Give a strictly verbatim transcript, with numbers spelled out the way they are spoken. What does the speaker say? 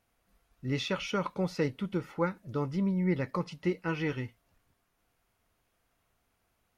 Les chercheurs conseillent toutefois d'en diminuer la quantité ingérée.